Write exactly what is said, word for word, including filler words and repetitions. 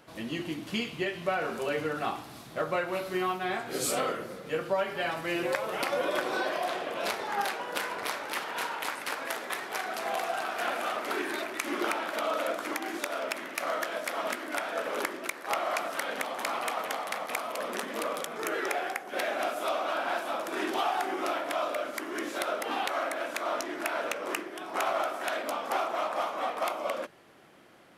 And you can keep getting better, believe it or not. Everybody with me on that? Yes, sir. Get a breakdown, Ben.